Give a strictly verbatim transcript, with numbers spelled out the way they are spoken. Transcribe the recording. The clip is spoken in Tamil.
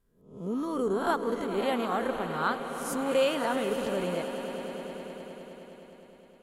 முந்நூறு ரூபா கொடுத்து பிரியாணி ஆர்டர் பண்ணா சூடே இல்லாம எடுத்துட்டு வரீங்க.